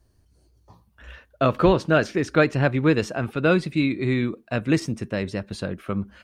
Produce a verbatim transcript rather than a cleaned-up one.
Of course. No, it's, it's great to have you with us. And for those of you who have listened to Dave's episode from